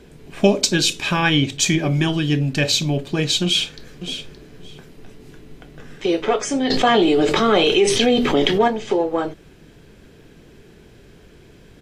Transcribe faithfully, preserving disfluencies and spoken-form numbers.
What is pi to a million decimal places? The approximate value of pi is three point one four one.